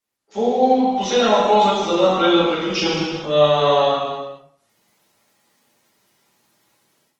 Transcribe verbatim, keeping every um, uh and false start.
По последния въпрос, да се задам преди да приключим.